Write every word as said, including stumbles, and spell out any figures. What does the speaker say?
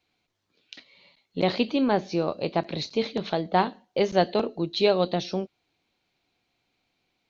Legitimazio eta prestigio falta ez dator gutxiagotasun kontuekin.